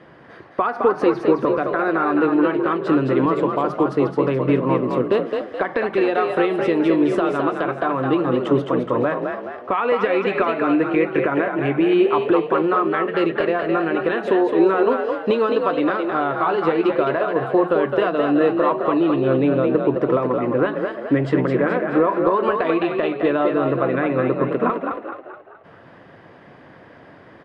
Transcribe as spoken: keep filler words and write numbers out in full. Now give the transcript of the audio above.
Passport size photo கரெக்டான நான் வந்து முன்னாடி காமிச்சிருந்தேன் தெரியுமா. ஸோ பாஸ்போர்ட் சைஸ் போட்டோ எப்படி இருக்கும் அப்படின்னு சொல்லிட்டு கட் அண்ட் கிளியராக ஃப்ரேம்ஸ் எங்கேயும் மிஸ் ஆகாமல் கரெக்டாக வந்து இங்கே சூஸ் பண்ணிக்கோங்க. காலேஜ் ஐடி கார்டு வந்து கேட்டிருக்காங்க. மேபி அப்ளை பண்ணால் மேண்டட்டரி கிடையாதுன்னு தான் நினைக்கிறேன். ஸோ இருந்தாலும் நீங்கள் வந்து பார்த்தீங்கன்னா காலேஜ் ஐடி கார்டை ஒரு ஃபோட்டோ எடுத்து அதை வந்து க்ராப் பண்ணி நீங்கள் வந்து இங்கே வந்து கொடுத்துக்கலாம் அப்படின்றத மென்ஷன் பண்ணியிருக்காங்க. கவர்மெண்ட் ஐடி டைப் ஏதாவது வந்து பார்த்தீங்கன்னா இங்கே வந்து கொடுத்துக்கலாம்.